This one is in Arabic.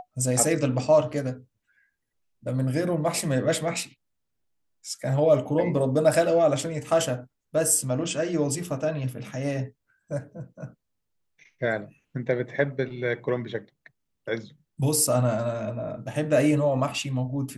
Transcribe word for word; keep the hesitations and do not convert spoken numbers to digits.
زي سيد البحار كده. ده من غيره المحشي ما يبقاش محشي. بس كان هو الكرنب أيوة. ربنا خلقه علشان يتحشى، بس ملوش أي وظيفة تانية في الحياة. فعلا انت بتحب الكرنب شكلك. عزه. بص، أنا أنا أنا بحب أي نوع محشي موجود في